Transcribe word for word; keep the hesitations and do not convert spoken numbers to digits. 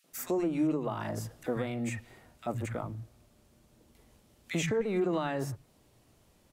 fully utilize the range of the drum. Be sure to utilize